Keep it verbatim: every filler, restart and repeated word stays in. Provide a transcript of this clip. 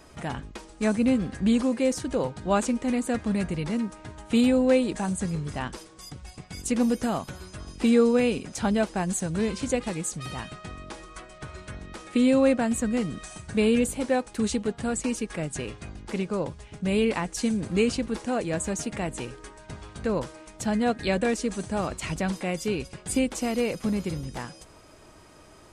여기는 미국의 수도 워싱턴에서 보내드리는 브이오에이 방송입니다. 지금부터 브이오에이 저녁 방송을 시작하겠습니다. 브이오에이 방송은 매일 새벽 두 시부터 세 시까지, 그리고 매일 아침 네 시부터 여섯 시까지, 또 저녁 여덟 시부터 자정까지 세 차례 보내드립니다.